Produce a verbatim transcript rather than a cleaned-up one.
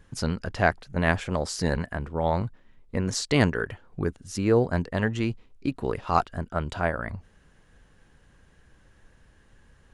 Johnson attacked the national sin and wrong in the Standard with zeal and energy equally hot and untiring.